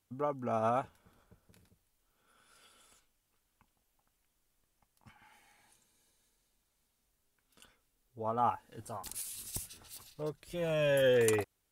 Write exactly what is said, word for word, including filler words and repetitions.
bla bla. Voila, it's off. Okay.